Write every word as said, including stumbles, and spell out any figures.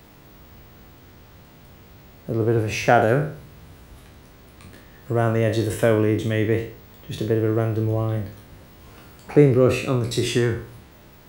A little bit of a shadow around the edge of the foliage maybe, just a bit of a random line. Clean brush on the tissue,